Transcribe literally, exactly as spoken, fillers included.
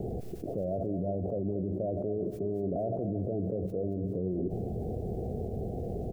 So I think that was probably the factor. And also just don't touch the end phase.